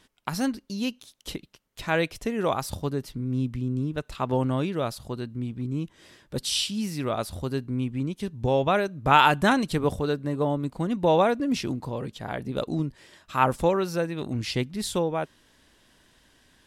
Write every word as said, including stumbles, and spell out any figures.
اصلا یک کاراکتری رو از خودت میبینی و توانایی رو از خودت میبینی و چیزی رو از خودت میبینی که باورت بعدن که به خودت نگاه میکنی باورت نمیشه اون کارو کردی و اون حرفا رو زدی و اون شکلی صحبت.